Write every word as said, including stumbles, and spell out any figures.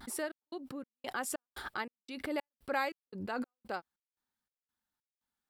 थंयसर खूब भुरगीं आसा आनी जिखल्यार प्रायज सुद्दां गावता.